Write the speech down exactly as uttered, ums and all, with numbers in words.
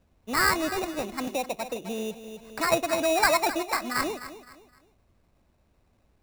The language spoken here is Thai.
หน้านี้ก็ยังเห็นทันเจปกติดีใครจะไปรู้ล่ะว่าจะคิดแบบนั้น